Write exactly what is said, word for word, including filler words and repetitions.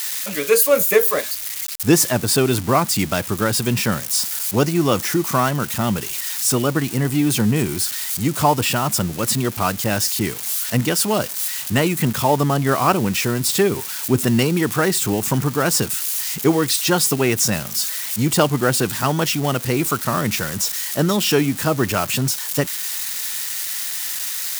This one's different. This episode is brought to you by Progressive Insurance. Whether you love true crime or comedy, celebrity interviews or news, you call the shots on what's in your podcast queue. And guess what? Now you can call them on your auto insurance too with the Name Your Price tool from Progressive. It works just the way it sounds. You tell Progressive how much you want to pay for car insurance, and they'll show you coverage options that...